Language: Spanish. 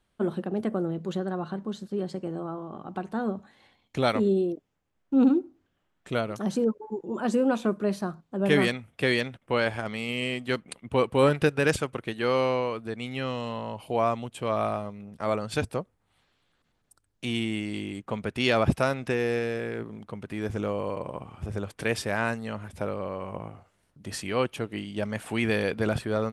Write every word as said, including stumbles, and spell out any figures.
lógicamente cuando me puse a trabajar, pues esto ya se quedó apartado. Claro, Y ujú, claro. ha sido, ha sido una sorpresa, la Qué verdad. bien, qué bien. Pues a mí yo pu- puedo entender eso porque yo de niño jugaba mucho a, mm, a baloncesto y competía bastante. Competí desde los, desde los trece años hasta los dieciocho, que ya me fui de, de la ciudad